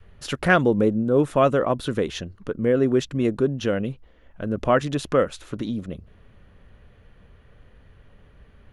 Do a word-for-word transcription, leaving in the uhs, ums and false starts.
Mister Campbell made no farther observation, but merely wished me a good journey, and the party dispersed for the evening.